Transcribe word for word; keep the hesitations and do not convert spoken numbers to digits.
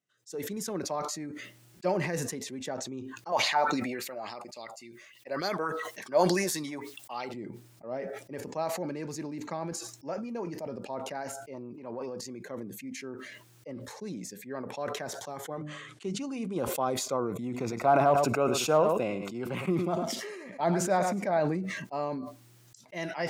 So if you need someone to talk to, don't hesitate to reach out to me. I'll happily be your friend. I'll happily talk to you. And remember, if no one believes in you, I do. All right. And if the platform enables you to leave comments, let me know what you thought of the podcast and you know what you'd like to see me cover in the future. And please, if you're on a podcast platform, could you leave me a five-star review? Because it kind of helps to grow the show. Thank you very much. I'm just asking kindly. Um, and I